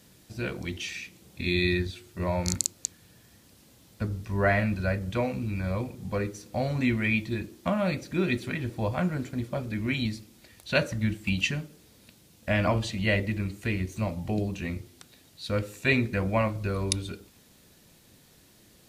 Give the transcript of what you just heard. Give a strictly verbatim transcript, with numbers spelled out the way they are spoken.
which is from a brand that I don't know, but it's only rated, oh no, it's good, it's rated for one hundred twenty-five degrees, so that's a good feature. And obviously, yeah, it didn't fade, it's not bulging. So I think that one of those